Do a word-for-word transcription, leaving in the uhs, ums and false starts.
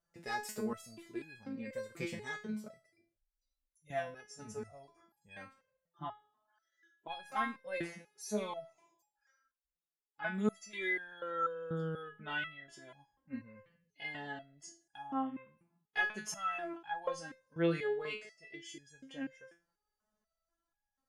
that's the worst thing to lose when, you know, gentrification happens. Like, yeah, that sense mm-hmm. of hope. Yeah. Huh. Well, if I'm, like, so, I moved here nine years ago, mm-hmm. and, um, at the time, I wasn't really awake to issues of gentrification.